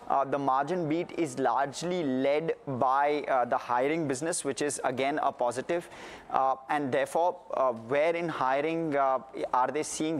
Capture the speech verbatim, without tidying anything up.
Uh, the margin beat is largely led by uh, the hiring business, which is again a positive. Uh, and therefore, uh, where in hiring uh, are they seeing